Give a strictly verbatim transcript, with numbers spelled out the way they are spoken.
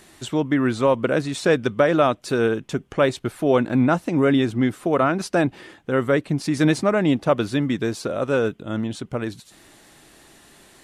This will be resolved, but as you said, the bailout uh, took place before and, and nothing really has moved forward. I understand there are vacancies, and it's not only in Thabazimbi, there's other uh, municipalities